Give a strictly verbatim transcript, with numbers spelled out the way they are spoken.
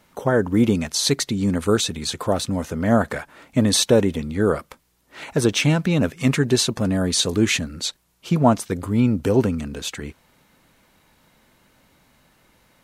acquired reading at sixty universities across North America, and is studied in Europe. As a champion of interdisciplinary solutions, he wants the green building industry